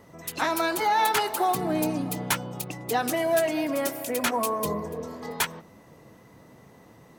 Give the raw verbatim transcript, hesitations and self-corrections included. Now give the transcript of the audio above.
I'm a damn coming. Ya me worry me free more.